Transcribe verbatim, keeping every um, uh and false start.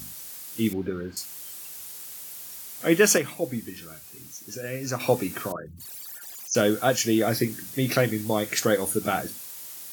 evildoers. Oh, he does say hobby vigilantes. It's a, it is a hobby crime. So actually, I think me claiming Mike straight off the bat is